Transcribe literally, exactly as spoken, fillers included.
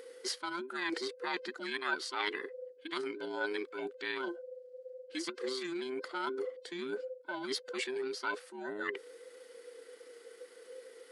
His fellow Grant is practically an outsider. He doesn't belong in Oakdale. He's a presuming cub, too, always pushing himself forward.